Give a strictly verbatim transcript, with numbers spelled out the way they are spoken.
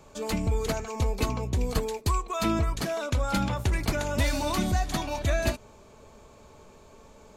Jumbura n'umugwa mukuru w'urwaruka rwa Afrika.